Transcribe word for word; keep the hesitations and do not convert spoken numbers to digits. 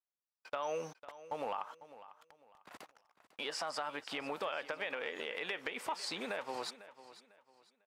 Então, vamos lá, vamos lá, vamos lá. E essas árvores aqui é muito... Tá vendo? Ele, ele é bem facinho, né?